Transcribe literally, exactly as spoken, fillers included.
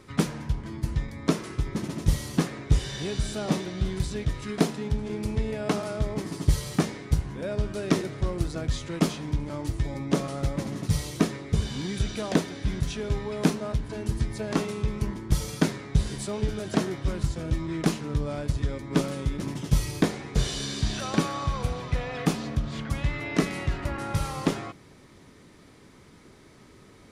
Hear the sound of music drifting in the aisles, the elevator Prozac stretching on for miles. The music of the future will not entertain, it's only meant to repress and neutralize your brain.